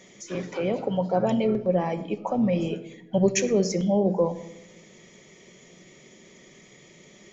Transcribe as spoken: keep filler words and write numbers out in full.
sosiyete yo ku mugabane w'i Burayi ikomeye mu bucuruzi nk'ubwo